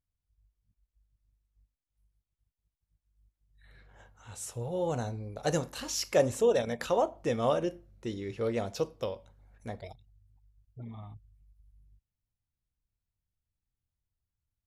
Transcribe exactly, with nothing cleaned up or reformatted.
あ、そうなんだ。あ、でも確かにそうだよね。川って回るっていう表現はちょっと、なんか、まあ、